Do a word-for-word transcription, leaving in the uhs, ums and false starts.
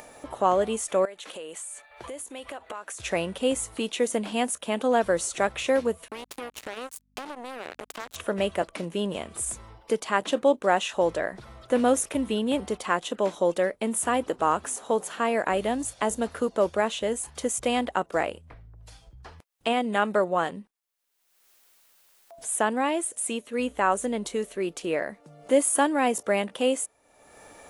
Quality storage case. This makeup box train case features enhanced cantilever structure with three tier trays and a mirror attached for makeup convenience. Detachable brush holder. The most convenient detachable holder inside the box holds higher items as Makupo brushes to stand upright. And number one. Sunrise C three thousand two three tier. This Sunrise brand case